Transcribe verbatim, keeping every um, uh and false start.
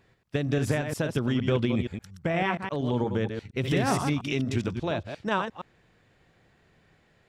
then does that set the rebuilding back a little bit if they yeah. sneak into the playoffs? Now,